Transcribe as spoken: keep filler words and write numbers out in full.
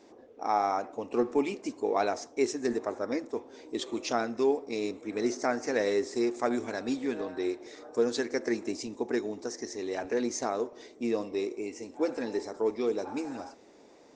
al control político, a las S del departamento, escuchando en primera instancia la S Fabio Jaramillo, en donde fueron cerca de treinta y cinco preguntas que se le han realizado y donde eh, se encuentra en el desarrollo de las mismas.